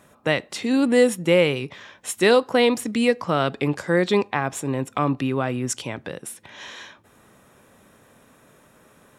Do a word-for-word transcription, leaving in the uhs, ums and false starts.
that to this day still claims to be a club encouraging abstinence on B Y U's campus.